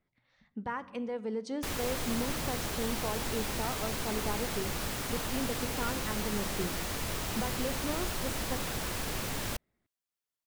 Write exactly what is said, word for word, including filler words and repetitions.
Back in their villages, there is no such thing called ekta or solidarity between the Kisan and the Mazdoor. But listeners, this